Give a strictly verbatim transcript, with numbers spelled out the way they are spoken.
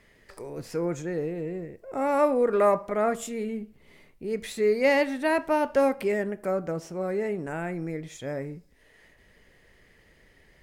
Kusurzy o urlop prosi i przyjeżdża pod okienko do swojej najmilszej.